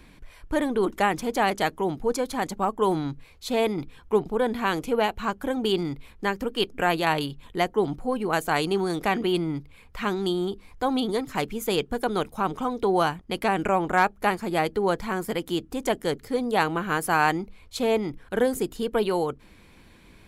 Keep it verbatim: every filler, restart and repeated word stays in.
เพื่อดึงดูดการใช้จ่ายจากกลุ่มผู้เชี่ยวชาญเฉพาะกลุ่มเช่นกลุ่มผู้เดินทางที่แวะพักเครื่องบินนักธุรกิจรายใหญ่และกลุ่มผู้อยู่อาศัยในเมืองการบินทั้งนี้ต้องมีเงื่อนไขพิเศษเพื่อกำหนดความคล่องตัวในการรองรับการขยายตัวทางเศรษฐกิจที่จะเกิดขึ้นอย่างมหาศาลเช่นเรื่องสิทธิประโยชน์